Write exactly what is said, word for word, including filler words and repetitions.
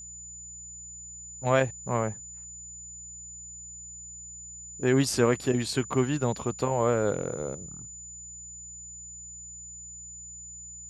Ouais, ouais, ouais. Et oui, c'est vrai qu'il y a eu ce Covid entre-temps, ouais. euh,